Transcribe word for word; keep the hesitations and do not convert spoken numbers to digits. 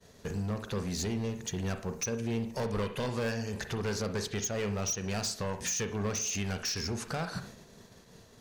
noktowizyjny, czyli na podczerwień, obrotowe, które zabezpieczają nasze miasto, w szczególności na krzyżówkach.